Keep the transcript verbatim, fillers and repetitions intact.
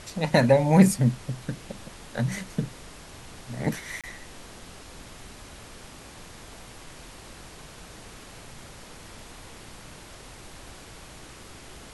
ده موسم.